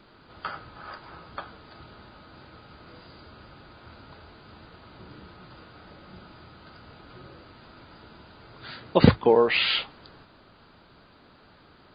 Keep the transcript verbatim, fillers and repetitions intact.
Of course.